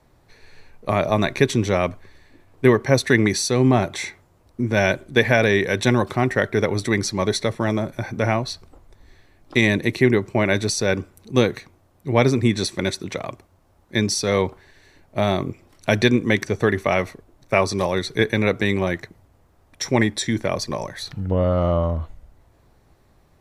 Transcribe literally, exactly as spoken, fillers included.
uh, on that kitchen job, they were pestering me so much that they had a, a general contractor that was doing some other stuff around the, the house. And it came to a point I just said, look, why doesn't he just finish the job? And so um, I didn't make the thirty-five thousand dollars. It ended up being like twenty-two thousand dollars. Wow.